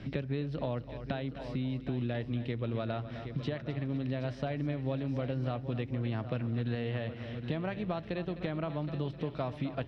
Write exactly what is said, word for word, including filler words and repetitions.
Speaker grills और type C to lightning cable वाला Jack देखने को मिल जाएगा। साइड में वॉल्यूम बटन्स आपको देखने को यहाँ पर मिल रहे हैं। कैमरा की बात करें तो कैमरा बम्प दोस्तों काफ़ी